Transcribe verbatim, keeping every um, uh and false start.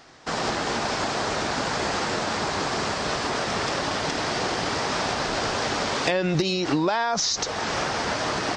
And the last